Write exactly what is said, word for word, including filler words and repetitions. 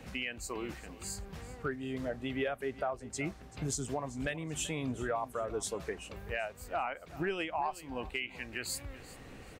D N Solutions. Previewing our D V F eight thousand T. This is one of many machines we offer out of this location. Yeah, it's a really awesome location. Just